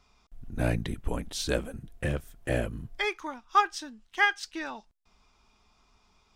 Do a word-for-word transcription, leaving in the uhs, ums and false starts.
ninety point seven F M. Acra, Hudson, Catskill.